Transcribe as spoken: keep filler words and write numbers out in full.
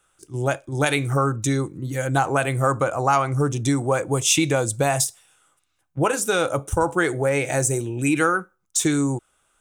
let, letting her do, yeah, not letting her, but allowing her to do what, what she does best. What is the appropriate way as a leader to